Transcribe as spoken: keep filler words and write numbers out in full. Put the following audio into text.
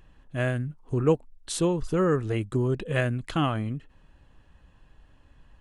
and who looked so thoroughly good and kind.